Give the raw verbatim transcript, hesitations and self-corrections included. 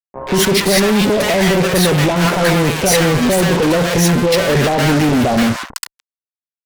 Successivamente Anderson e Blanchard iniziarono un feud con Lex Luger e Buddy Windham.